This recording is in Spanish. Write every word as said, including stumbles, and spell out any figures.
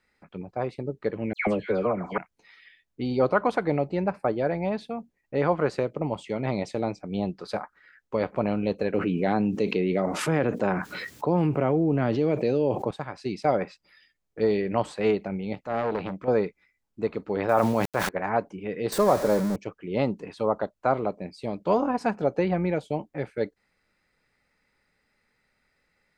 Tú me estás diciendo que eres un negocio de drones, ¿no? Y otra cosa que no tienda a fallar en eso es ofrecer promociones en ese lanzamiento. O sea, puedes poner un letrero gigante que diga oferta, compra una, llévate dos, cosas así, ¿sabes? Eh, no sé, también está el ejemplo de, de que puedes dar muestras gratis. E- Eso va a traer muchos clientes, eso va a captar la atención. Todas esas estrategias, mira, son efectivas.